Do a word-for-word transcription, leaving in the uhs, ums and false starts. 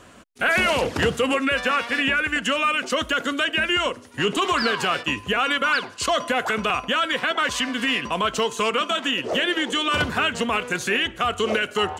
Heyo! YouTuber Necati'nin yeni videoları çok yakında geliyor. YouTuber Necati, yani ben, çok yakında. Yani hemen şimdi değil ama çok sonra da değil. Yeni videolarım her cumartesi Cartoon Network